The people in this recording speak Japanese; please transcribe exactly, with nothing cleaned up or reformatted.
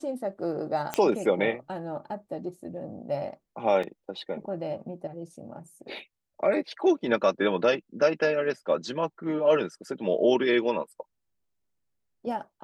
新作がそうですよね。あのあったりするんで、はい、確かに。ここで見たりします。あれ、飛行機の中って、でもだい大体あれですか、字幕あるんですか、それともオール英語なんですか？いや、